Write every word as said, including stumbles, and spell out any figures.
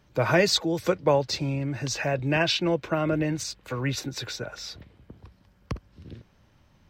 The high school football team has had national prominence for recent success.